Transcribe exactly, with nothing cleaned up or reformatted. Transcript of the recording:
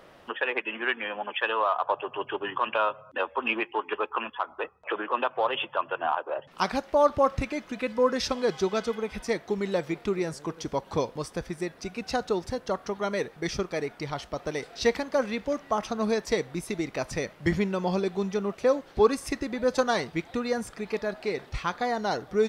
প্রচারে দিন জুড়ে নিয়ম অনুসারেও আপাতত চব্বিশ ঘন্টা নিবিড় পর্যবেক্ষণে থাকবে। চব্বিশ ঘন্টা পরে সিদ্ধান্ত নেওয়া হবে। আঘাত পাওয়ার পর থেকে ক্রিকেট বোর্ডের সঙ্গে যোগাযোগ রেখেছে কুমিল্লা ভিক্টোরিয়ান্স কর্তৃপক্ষ। মোস্তাফিজের চিকিৎসা চলছে চট্টগ্রামের বেসরকারি একটি হাসপাতালে। সেখানকার রিপোর্ট পাঠানো হয়েছে বিসিবির কাছে। বিভিন্ন মহলে গুঞ্জন উঠলেও পরিস্থিতি বিবেচনায় ভিক্টোরিয়ান্স ক্রিকেটারকে ঢাকায় আনার প্রয়োজন